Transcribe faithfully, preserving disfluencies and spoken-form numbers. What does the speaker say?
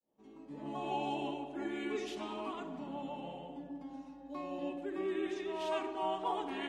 Oh, plus charmant, oh, plus charmant des